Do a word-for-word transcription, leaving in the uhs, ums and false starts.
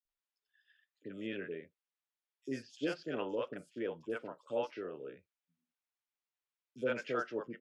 community is just going to look and feel different culturally than a church where people